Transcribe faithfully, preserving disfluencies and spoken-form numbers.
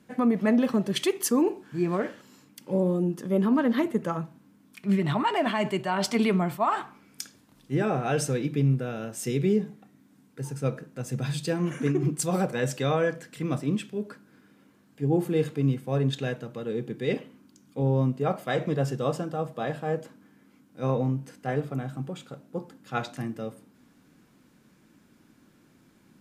Mit männlicher Unterstützung. Jawohl. Und wen haben wir denn heute da? Wen haben wir denn heute da? Stell dir mal vor. Ja, also ich bin der Sebi, besser gesagt der Sebastian, bin zweiunddreißig Jahre alt, komme aus Innsbruck. Beruflich bin ich Fahrdienstleiter bei der ÖBB. Und ja, freut mich, dass ich da sein darf bei euch heute, ja, und Teil von eurem Podcast sein darf.